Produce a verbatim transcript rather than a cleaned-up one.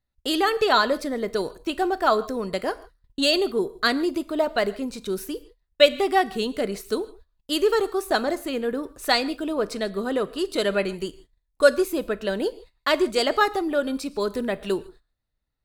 ఇలాంటి ఆలోచనలతో తికమక అవుతూ ఉండగా, ఏనుగు అన్ని దిక్కులా పరికించి చూసి, పెద్దగా ఘీంకరిస్తూ, ఇదివరకు సమరసేనుడూ, సైనికులూ వచ్చిన గుహలోకి చొరబడింది. కొద్దిసేపట్లోనే అది జలపాతంలోనుంచి పోతున్నట్లు